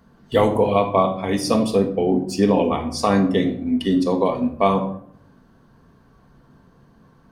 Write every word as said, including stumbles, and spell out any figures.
有個亞伯喺深水埗紫羅蘭山徑唔見咗個銀包